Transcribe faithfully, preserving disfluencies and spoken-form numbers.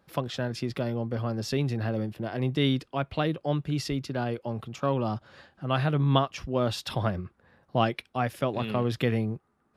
functionality is going on behind the scenes in Halo Infinite. And indeed, I played on P C today on controller, and I had a much worse time. Like, I felt like mm. I was getting